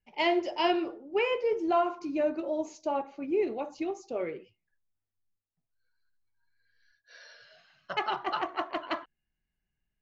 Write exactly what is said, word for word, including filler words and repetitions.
And um, where did Laughter Yoga all start for you? What's your story?